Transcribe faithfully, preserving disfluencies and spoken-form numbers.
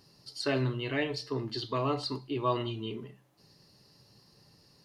социальным неравенством, дисбалансом и волнениями.